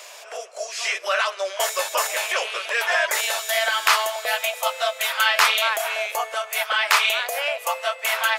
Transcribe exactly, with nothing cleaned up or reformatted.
Buku shit without no motherfucking filter, nigga. The pills that I'm on got me fucked up in my head. Fucked up in my head. Fucked up in my